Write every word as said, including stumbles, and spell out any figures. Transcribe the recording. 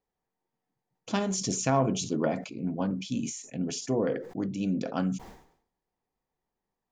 Plans to salvage the wreck in one piece and restore it were deemed unfeasible.